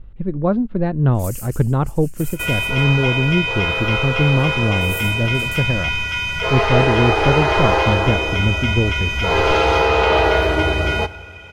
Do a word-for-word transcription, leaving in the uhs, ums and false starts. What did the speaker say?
If it wasn't for that knowledge, I could not hope for success any more than you could if you'd been hunting mountain lions in the desert of Sahara, or tried to raise several sharks in the depths of an empty goldfish well.